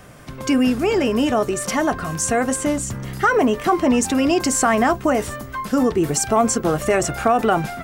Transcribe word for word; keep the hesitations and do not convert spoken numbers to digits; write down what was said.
Do we really need all these telecom services? How many companies do we need to sign up with? Who will be responsible if there's a problem?